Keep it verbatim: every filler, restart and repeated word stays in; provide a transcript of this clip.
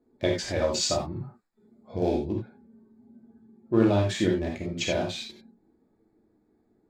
Exhale some. Hold. Relax your neck and chest.